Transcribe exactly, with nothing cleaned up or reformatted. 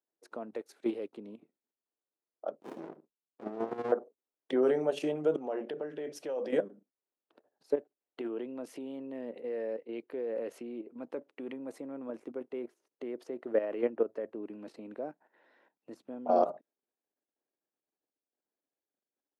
Context free है कि नहीं। Turing machine with multiple tapes क्या होती है? सर ट्यूरिंग मशीन एक ऐसी मतलब ट्यूरिंग मशीन में मल्टीपल टेप्स टेप्स एक वेरिएंट होता है ट्यूरिंग मशीन का, जिसमें हम हाँ